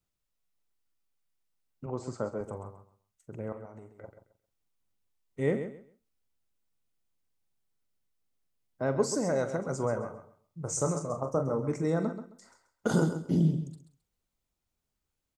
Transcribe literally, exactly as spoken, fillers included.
بص صيدلي طبعا، لا يعلى عليك بقى. ايه؟ آه، بص هي فاهم اذواق بقى، بس انا صراحه لو جيت لي انا